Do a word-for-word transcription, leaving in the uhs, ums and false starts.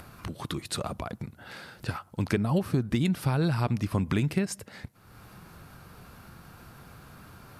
Buch durchzuarbeiten. Tja, und genau für den Fall haben die von Blinkist